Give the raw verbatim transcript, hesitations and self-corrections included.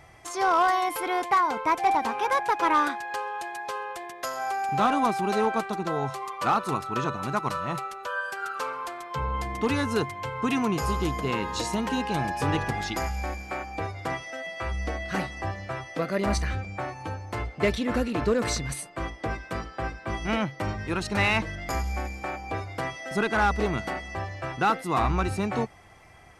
私を応援する歌を歌ってただけだったから。ダルはそれでよかったけど、ラーツはそれじゃダメだからね。とりあえずプリムについていって実戦経験を積んできてほしい。はい、わかりました。できる限り努力します。うん、よろしくね。それからプリム、ラーツはあんまり戦闘